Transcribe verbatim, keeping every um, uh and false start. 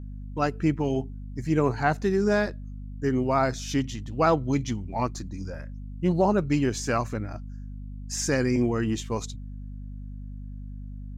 Black people, if you don't have to do that, then why should you? Why would you want to do that? You want to be yourself in a setting where you're supposed to